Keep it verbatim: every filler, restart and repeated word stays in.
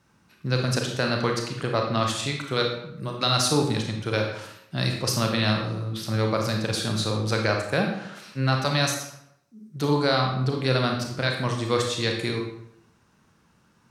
nie do końca czytelne polityki prywatności, które no, dla nas również niektóre ich postanowienia stanowią bardzo interesującą zagadkę. Natomiast druga, drugi element, brak możliwości jakiego,